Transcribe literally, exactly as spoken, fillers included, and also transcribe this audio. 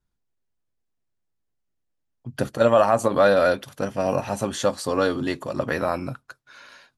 بتختلف على حسب، ايوه ايوه، بتختلف على حسب الشخص قريب ليك ولا بعيد عنك.